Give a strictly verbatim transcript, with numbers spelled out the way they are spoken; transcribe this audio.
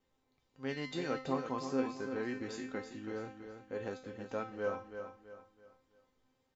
Managing a town council is a very basic criteria and has to be done well.